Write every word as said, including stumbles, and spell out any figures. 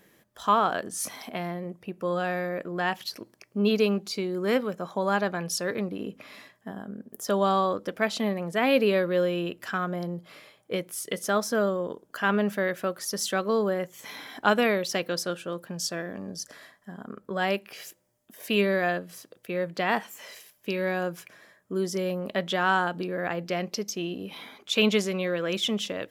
pause, and people are left needing to live with a whole lot of uncertainty. Um, so while depression and anxiety are really common, it's it's also common for folks to struggle with other psychosocial concerns, um, like f- fear of fear of death, fear of losing a job, your identity, changes in your relationship,